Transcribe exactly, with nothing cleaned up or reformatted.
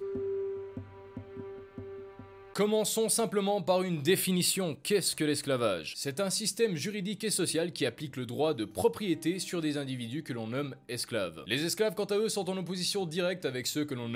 Commençons simplement par une définition. Qu'est-ce que l'esclavage? C'est un système juridique et social qui applique le droit de propriété sur des individus que l'on nomme esclaves. Les esclaves, quant à eux, sont en opposition directe avec ceux que l'on nomme